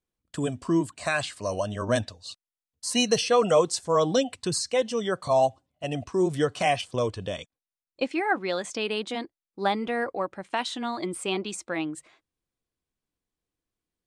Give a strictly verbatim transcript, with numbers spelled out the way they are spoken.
to improve cash flow on your rentals. See the show notes for a link to schedule your call and improve your cash flow today. If you're a real estate agent, lender, or professional in Sandy Springs,